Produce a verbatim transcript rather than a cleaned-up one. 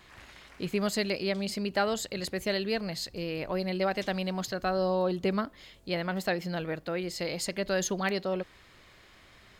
Hicimos el, y a mis invitados el especial el viernes. Eh, hoy en el debate también hemos tratado el tema y además me estaba diciendo Alberto, oye, ese, ese secreto de sumario, todo lo